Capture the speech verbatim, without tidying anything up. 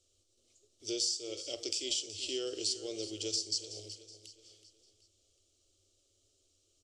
This uh, application here is the one that we just installed.